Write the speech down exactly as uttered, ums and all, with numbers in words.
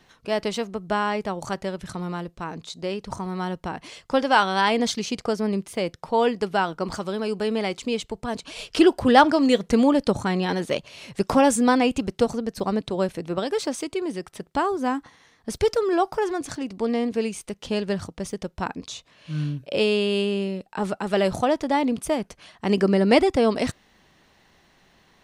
אוקיי, אתה יושב בבית, ארוחת ערב היא חממה לפאנץ', דייט הוא חממה לפאנץ'. כל דבר, הרעיין השלישית כל הזמן נמצאת, כל דבר, גם חברים היו באים אליי, תשמעי, יש פה פאנץ', כאילו כולם גם נרתמו לתוך העניין הזה, וכל הזמן הייתי בתוך זה בצורה מטורפת, וברגע שעשיתי מזה קצת פאוזה, אז פתאום לא כל הזמן צריך להתבונן ולהסתכל ולחפש את הפאנץ'. Mm. אבל היכולת עדיין נמצאת. אני גם מלמדת היום איך